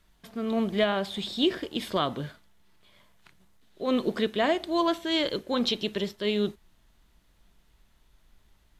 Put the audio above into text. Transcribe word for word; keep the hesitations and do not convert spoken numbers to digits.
В основном для сухих и слабых. Он укрепляет волосы, кончики пристают